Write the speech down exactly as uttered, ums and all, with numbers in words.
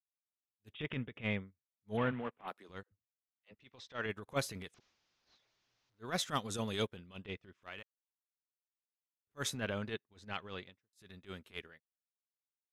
the chicken became more and more popular, and people started requesting it. The restaurant was only open Monday through Friday. The person that owned it was not really interested in doing catering.